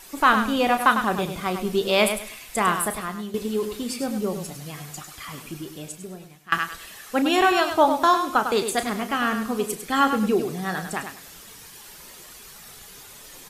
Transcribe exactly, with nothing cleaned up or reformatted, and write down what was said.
ผู้ฟังที่รับฟังข่าวเด่นไทย พี บี เอส จากสถานีวิทยุที่เชื่อมโยงสัญญาณจากไทย พี บี เอส ด้วยนะคะวันนี้เรายังคงต้องเกาะติดสถานการณ์โควิด สิบเก้า กันอยู่นะคะหลังจาก